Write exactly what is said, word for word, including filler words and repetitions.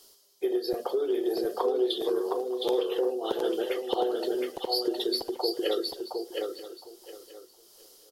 It is included in the Goldsboro, North Carolina Metropolitan Statistical Area.